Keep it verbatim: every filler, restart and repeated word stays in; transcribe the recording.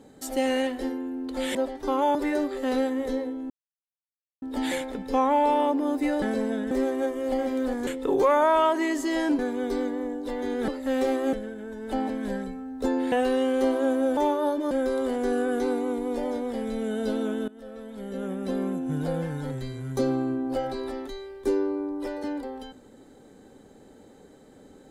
Stand the palm of your hand, the palm of your hand. The world is in your hand, the palm of your hand.